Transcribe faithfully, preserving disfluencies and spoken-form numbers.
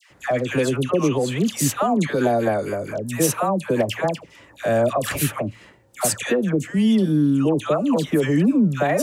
avec les résultats d'aujourd'hui qui semblent que la, la, la, la descente de la C A Q euh, a pris fin. Parce que depuis l'automne, donc il y avait eu une baisse